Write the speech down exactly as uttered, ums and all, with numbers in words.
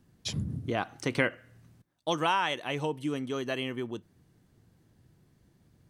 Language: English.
Yeah, take care. All right, I hope you enjoyed that interview with